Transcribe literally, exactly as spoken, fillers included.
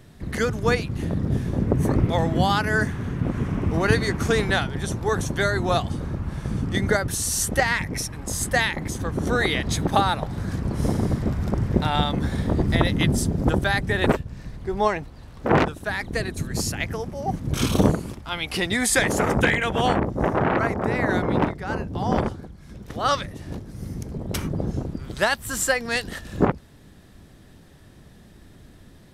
Good weight for, or water or whatever you're cleaning up. It just works very well. You can grab stacks and stacks for free at Chipotle. Um, and it, it's the fact that it's, good morning, the fact that it's recyclable, I mean, can you say sustainable? Right there, I mean, you got it all. Love it. That's the segment.